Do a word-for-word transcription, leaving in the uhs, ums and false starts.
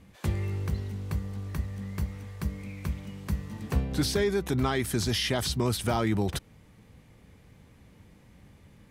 To say that the knife is a chef's most valuable tool